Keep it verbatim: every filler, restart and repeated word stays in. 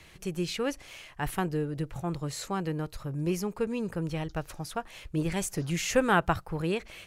des choses afin de, de prendre soin de notre maison commune, comme dirait le pape François, mais il reste du chemin à parcourir.